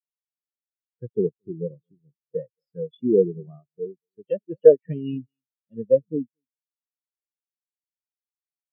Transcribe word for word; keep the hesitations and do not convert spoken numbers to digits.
Crystal was too little. She was six, so she waited a while. So, so Jessica started training, and eventually